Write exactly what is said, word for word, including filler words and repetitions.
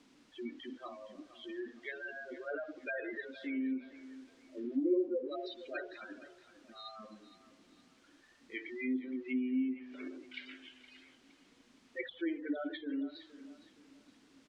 to, to come. So you're going to, right off the bat, you're going to see a little bit less flight time. Um, if you're using the Extreme Productions